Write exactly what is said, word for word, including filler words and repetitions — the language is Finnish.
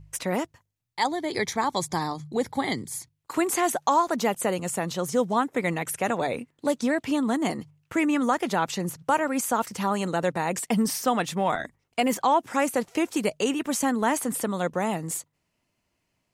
Trip? Elevate your travel style with Quince. Quince has all the jet-setting essentials you'll want for your next getaway, like European linen, premium luggage options, buttery soft Italian leather bags, and so much more. And is all priced at fifty to eighty percent less than similar brands.